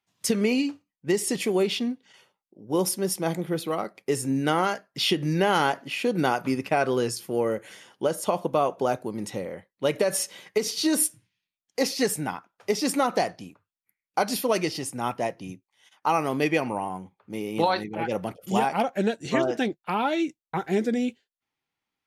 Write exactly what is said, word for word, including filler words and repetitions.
to me, this situation, Will Smith smacking Chris Rock is not, should not, should not be the catalyst for let's talk about black women's hair. Like that's, it's just, it's just not, it's just not that deep. I just feel like it's just not that deep. I don't know. Maybe I'm wrong. Maybe, well, know, maybe I, I get a bunch of flack. Yeah, I and that, here's but, the thing. I, uh, Anthony,